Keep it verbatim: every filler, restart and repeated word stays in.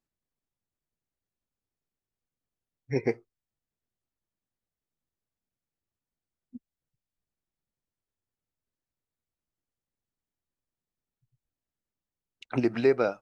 لبلبة.